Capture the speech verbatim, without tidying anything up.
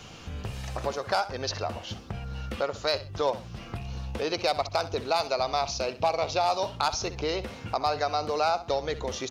Appoggio acá e mezclamos. Perfetto. Vedete che è abbastanza blanda la masa. El pan rallado hace que amalgamándola tome consistencia.